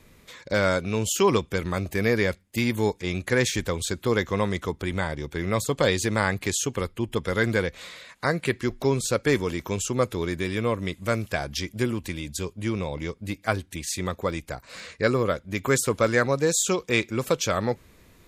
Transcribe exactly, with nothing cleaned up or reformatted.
eh, non solo per mantenere attivo e in crescita un settore economico primario per il nostro Paese, ma anche e soprattutto per rendere anche più consapevoli i consumatori degli enormi vantaggi dell'utilizzo di un olio di altissima qualità. E allora di questo parliamo adesso e lo facciamo